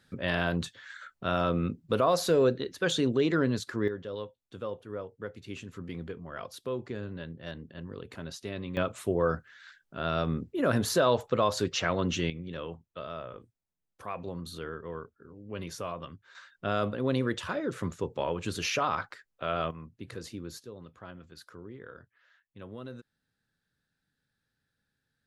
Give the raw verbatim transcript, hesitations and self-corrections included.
And um, but also, especially later in his career, developed developed a re- reputation for being a bit more outspoken and and and really kind of standing up for um, you know himself, but also challenging you know uh, problems or, or or when he saw them. Um, and when he retired from football, which was a shock um, because he was still in the prime of his career, you know one of the